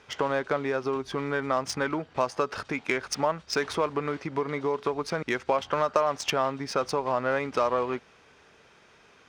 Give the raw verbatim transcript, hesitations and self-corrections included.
Պաշտոնական լիազորություններն անցնելու, փաստաթղթի կեղծման, սեքսուալ բնույթի բռնի գործողության և պաշտոնատար անձ չհանդիսացող հանրային ծառայողի